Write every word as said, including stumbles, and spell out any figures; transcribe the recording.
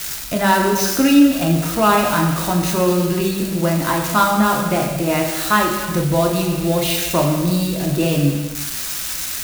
And I would scream and cry uncontrollably when I found out that they had hid the body wash from me again.